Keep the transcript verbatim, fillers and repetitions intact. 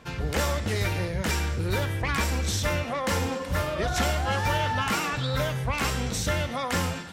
Oh yeah, left, right, and center. It's everywhere now, left, right, and center.